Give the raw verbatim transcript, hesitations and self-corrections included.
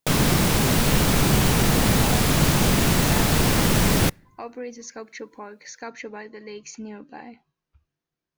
Operates a sculpture park, Sculpture by the Lakes, nearby.